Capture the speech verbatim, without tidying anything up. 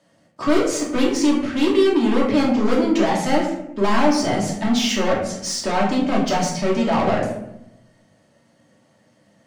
Quince brings you premium European linen dresses, blouses, and shorts starting at just thirty dollars.